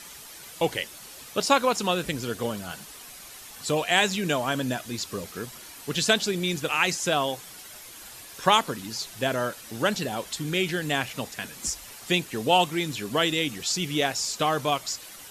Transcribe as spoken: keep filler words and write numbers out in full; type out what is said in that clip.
Okay, let's talk about some other things that are going on. So as you know, I'm a net lease broker, which essentially means that I sell properties that are rented out to major national tenants. Think your Walgreens, your Rite Aid, your C V S, Starbucks,